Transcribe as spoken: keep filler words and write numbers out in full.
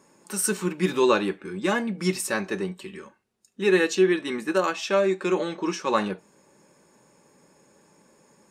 sıfır bir dolar yapıyor. Yani bir sente denk geliyor. Liraya çevirdiğimizde de aşağı yukarı on kuruş falan yapıyor.